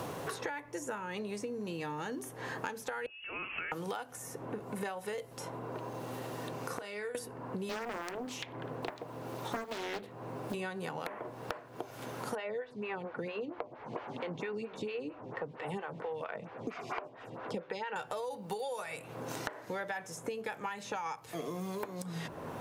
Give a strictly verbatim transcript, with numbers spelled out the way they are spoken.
Abstract design using neons. I'm starting from Luxe Velvet, Claire's Neon Orange, Homemade Neon Yellow, Claire's Neon Green, and Julie G, Cabana Boy. Cabana, oh boy! We're about to stink up my shop. Mm-hmm.